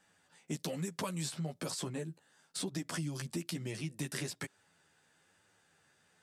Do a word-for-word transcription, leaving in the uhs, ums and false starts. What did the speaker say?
et ton épanouissement personnel sont des priorités qui méritent d'être respectées.